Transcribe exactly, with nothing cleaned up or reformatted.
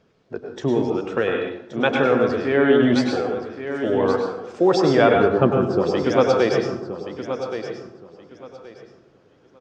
the tools of the trade. A metronome is very useful for forcing you out of your comfort zone, because let's face it, because let's face it.